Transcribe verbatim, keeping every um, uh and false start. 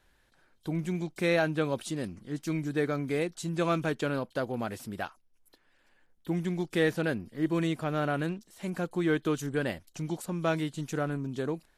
동중국해의 안정 없이는 일중유대 관계의 진정한 발전은 없다고 말했습니다. 동중국해에서는 일본이 관할하는 센카쿠 열도 주변에 중국 선박이 진출하는 문제로